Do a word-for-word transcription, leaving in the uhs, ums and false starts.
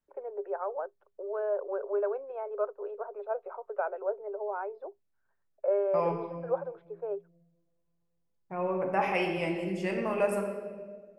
ممكن اللي بيعوض و... و... ولو ان يعني برضو ايه الواحد مش عارف يحافظ على الوزن اللي هو عايزه، آه لان الجيم اه لوحده مش كفايه. هو ده حقيقي، يعني الجيم ولازم